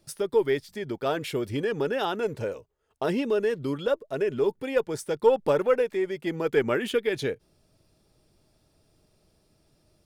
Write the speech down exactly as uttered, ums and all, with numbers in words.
પુસ્તકો વેચતી દુકાન શોધીને મને આનંદ થયો. અહીં મને દુર્લભ અને લોકપ્રિય પુસ્તકો પરવડે તેવી કિંમતે મળી શકે છે.